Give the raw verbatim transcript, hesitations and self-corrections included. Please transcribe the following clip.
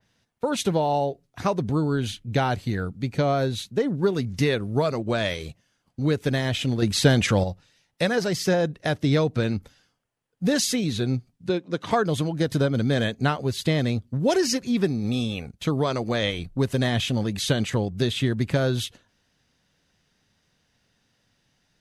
First of all, how the Brewers got here, because they really did run away with the National League Central. And as I said at the open, this season, the, the Cardinals, and we'll get to them in a minute, notwithstanding, what does it even mean to run away with the National League Central this year? Because